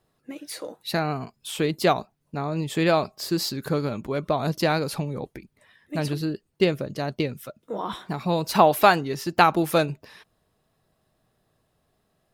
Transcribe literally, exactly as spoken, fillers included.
没错，像水饺，然后你水饺吃十颗可能不会饱，要加个葱油饼，那就是淀粉加淀粉。哇！然后炒饭也是大部分